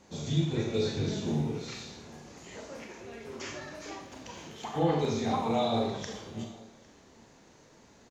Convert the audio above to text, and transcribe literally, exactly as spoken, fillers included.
vidas das pessoas. Contas em atrasos,